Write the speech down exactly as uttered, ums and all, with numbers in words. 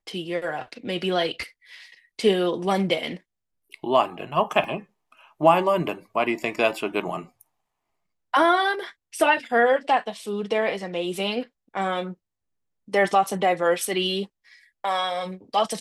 to Europe, maybe like to London. London, okay. Why London? Why do you think that's a good one? Um, so I've heard that the food there is amazing. Um, there's lots of diversity, um, lots of